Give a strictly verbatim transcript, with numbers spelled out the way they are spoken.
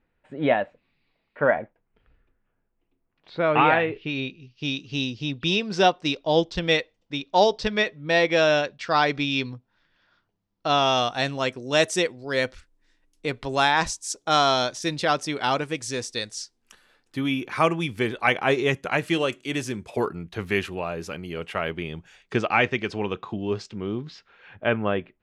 Yes, correct. So yeah, I, he he he he beams up the ultimate the ultimate mega tri-beam, uh, and like lets it rip. It blasts uh Shinchaozu out of existence. Do we? How do we? Vis- I I I feel like it is important to visualize a Neo Tri-beam because I think it's one of the coolest moves, and like